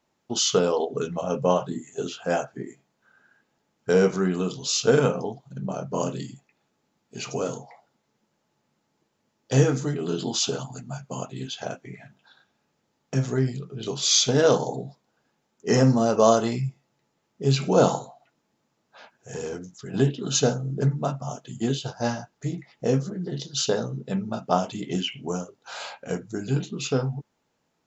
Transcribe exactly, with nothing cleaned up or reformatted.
cell in my body is happy. Every little cell in my body is well. Every little cell in my body is happy, and every little cell in my body is well. Every little cell in my body is happy. Every little cell in my body is well. Every little cell